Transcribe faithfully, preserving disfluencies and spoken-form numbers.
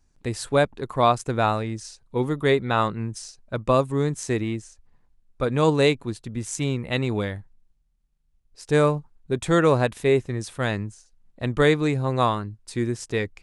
They swept across the valleys, over great mountains, above ruined cities, but no lake was to be seen anywhere. Still, the turtle had faith in his friends, and bravely hung on to the stick.